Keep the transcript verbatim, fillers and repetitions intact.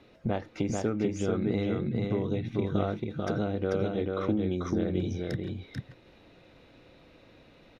وقتی صبح جمعه با رفیقات قرار کو میذاری؟